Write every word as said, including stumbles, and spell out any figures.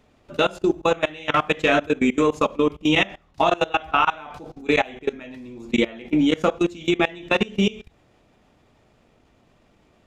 दस से ऊपर मैंने यहाँ पे चैनल पे वीडियोस अपलोड किए हैं और लगातार आपको पूरे आईपीएल मैंने न्यूज दिया है, लेकिन ये सब तो चीजें मैंने करी थी